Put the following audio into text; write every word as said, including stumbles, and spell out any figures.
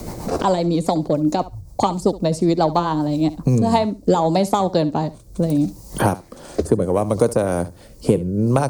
อะไรมีส่งผลกับความสุขในชีวิตเราบ้างอะไรเงี้ยเพื่อให้เราไม่เศร้าเกินไปอะไรเงี้ยครับคือหมายความว่ามันก็จะเห็นมาก